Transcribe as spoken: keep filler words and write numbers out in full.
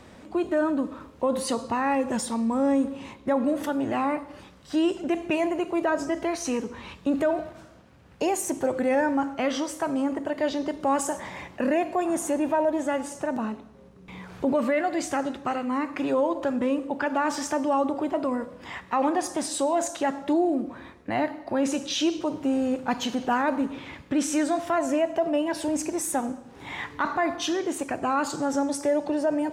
cuidando ou do seu pai, da sua mãe, de algum familiar que depende de cuidados de terceiro. Então, esse programa é justamente para que a gente possa reconhecer e valorizar esse trabalho. O governo do estado do Paraná criou também o cadastro estadual do cuidador, onde as pessoas que atuam, né, com esse tipo de atividade precisam fazer também a sua inscrição. A partir desse cadastro, nós vamos ter o cruzamento